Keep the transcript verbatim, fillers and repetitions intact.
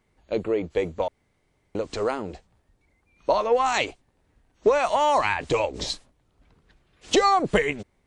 agreed Big Bob. He looked around. By the way, where are our dogs? Jumping!